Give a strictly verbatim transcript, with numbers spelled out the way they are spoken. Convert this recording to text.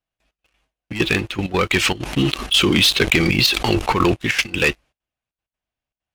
Wird ein Tumor gefunden, so ist er gemäß onkologischen Leitlinien